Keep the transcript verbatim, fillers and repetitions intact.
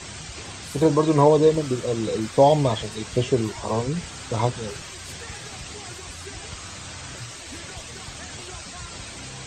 فكرة برضو ان هو دايما بيبقى ال- الطعم عشان يكتشف الحرامي ضحكني أوي.